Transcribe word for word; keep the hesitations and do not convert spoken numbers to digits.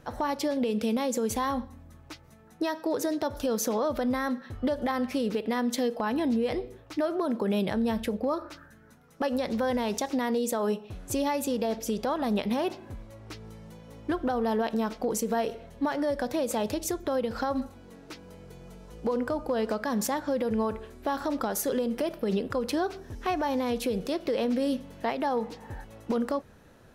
Khoa trương đến thế này rồi sao? Nhạc cụ dân tộc thiểu số ở Vân Nam được đàn khỉ Việt Nam chơi quá nhuần nhuyễn, nỗi buồn của nền âm nhạc Trung Quốc. Bệnh nhận vơ này chắc nani rồi, gì hay gì đẹp gì tốt là nhận hết. Lúc đầu là loại nhạc cụ gì vậy? Mọi người có thể giải thích giúp tôi được không? Bốn câu cuối có cảm giác hơi đột ngột và không có sự liên kết với những câu trước. Hay bài này chuyển tiếp từ em vê, gãi đầu. Bốn câu